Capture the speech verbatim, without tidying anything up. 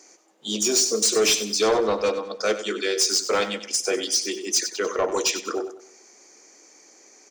Единственным срочным делом на данном этапе является избрание представителей этих трех рабочих групп.